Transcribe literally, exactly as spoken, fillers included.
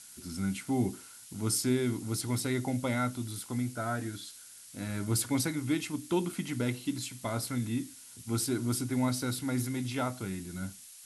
né? Tipo, você, você consegue acompanhar todos os comentários, é, você consegue ver, tipo, todo o feedback que eles te passam ali, você, você tem um acesso mais imediato a ele, né?